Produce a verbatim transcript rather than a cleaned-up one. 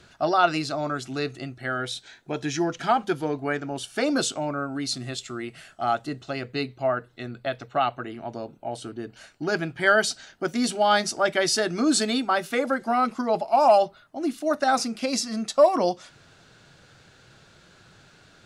A lot of these owners lived in Paris, but the Georges Comte de Vogüé, the most famous owner in recent history, uh, did play a big part in at the property, although also did live in Paris. But these wines, like I said, Musigny, my favorite Grand Cru of all, only four thousand cases in total.